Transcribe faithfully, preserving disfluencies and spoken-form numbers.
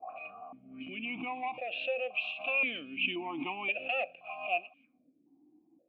When you go up a set of stairs, you are going up and